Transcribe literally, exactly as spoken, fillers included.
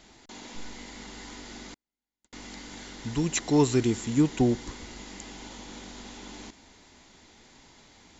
дудь козырев ютуб